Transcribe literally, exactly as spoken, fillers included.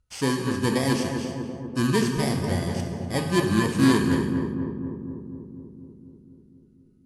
So is the license. In this podcast, I'll give you a few of them.